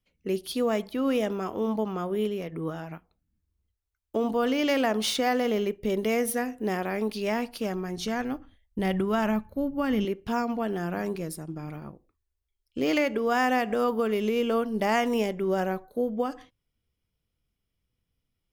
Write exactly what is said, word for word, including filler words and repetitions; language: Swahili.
likiwa juu ya maumbo mawili ya duara. Umbo lile la mshale lilipendeza na rangi yake ya manjano na duara kubwa lilipambwa na rangi ya zambarau. Lile duara dogo lililo ndani ya duara kubwa